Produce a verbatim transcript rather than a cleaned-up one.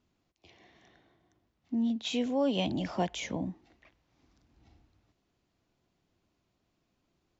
ничего я не хочу